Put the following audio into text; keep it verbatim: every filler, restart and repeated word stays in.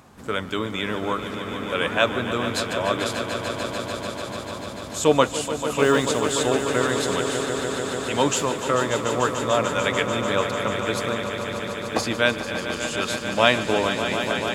that I'm doing the inner work that I have been doing since August. So much clearing, so much soul clearing, so much emotional clearing I've been working on, and then I get an email to come to this thing, this event, and it's just mind-blowing.